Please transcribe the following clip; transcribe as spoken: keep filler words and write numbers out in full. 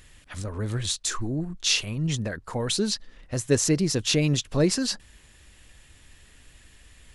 Have the rivers, too, changed their courses, as the cities have changed places?